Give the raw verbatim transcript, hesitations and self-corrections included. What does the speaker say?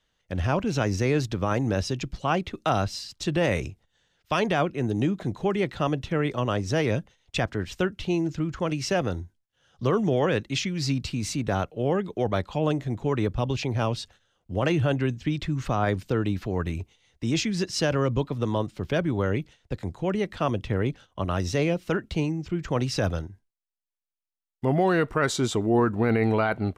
And how does Isaiah's divine message apply to us today? Find out in the New Concordia Commentary on Isaiah, chapters thirteen through twenty-seven. Learn more at issues e t c dot org or by calling Concordia Publishing House one eight hundred, three two five, three oh four oh. The Issues Etc. Book of the Month for February, the Concordia Commentary on Isaiah thirteen through twenty-seven. Memoria Press's award-winning Latin